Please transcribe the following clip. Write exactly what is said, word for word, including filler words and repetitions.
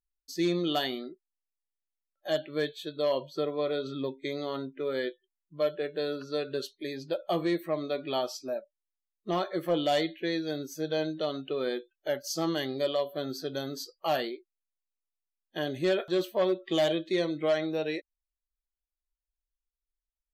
seam line at which the observer is looking onto it, but it is uh, displaced away from the glass slab. Now if a light ray is incident onto it at some angle of incidence I, and here just for clarity I am drawing the ray.